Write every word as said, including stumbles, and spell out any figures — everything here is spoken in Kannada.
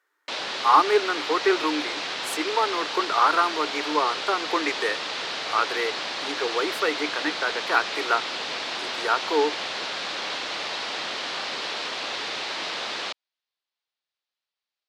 ಆಮೇಲೆ ನನ್ನ ಹೋಟೆಲ್ ರೂಮ್ಲಿ ಸಿನಿಮಾ ನೋಡ್ಕೊಂಡು ಆರಾಮವಾಗಿರುವ ಅಂತ ಅನ್ಕೊಂಡಿದ್ದೆ. ಆದ್ರೆ ಈಗ ವೈಫೈಗೆ ಕನೆಕ್ಟ್ ಆಗಕ್ಕೆ ಆಗ್ತಿಲ್ಲ. ಇದು ಯಾಕೋ